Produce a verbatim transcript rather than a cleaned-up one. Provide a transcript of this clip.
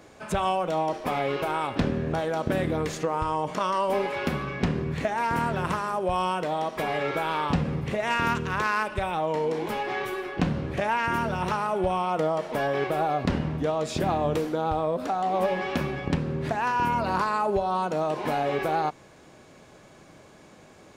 Total baby, made a big and strong. Hell, high water, baby, here I go. Hell, high water, baby, you're sure to know. Hell, high water, baby.